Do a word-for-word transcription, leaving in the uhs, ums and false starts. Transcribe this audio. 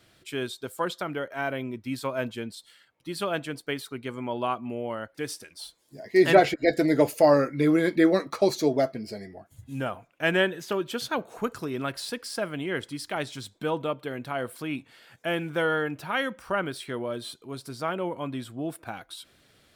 which is the first time they're adding diesel engines. Diesel engines basically give them a lot more distance. Yeah, you can actually get them to go far. They they weren't coastal weapons anymore. No. And then, so just how quickly, in like six, seven years, these guys just build up their entire fleet. And their entire premise here was was designed on these wolf packs.